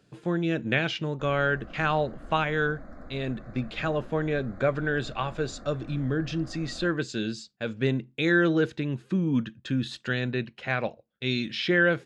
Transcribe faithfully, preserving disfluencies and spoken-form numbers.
California National Guard, Cal Fire, and the California Governor's Office of Emergency Services have been airlifting food to stranded cattle. A sheriff